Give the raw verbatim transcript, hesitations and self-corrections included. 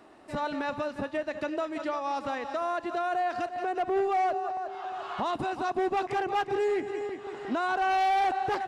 साल महफल सजे ते कंधों में आवाज आए ताजदार खत्म नबूवत हाफिज अबू बकर मदनी नारे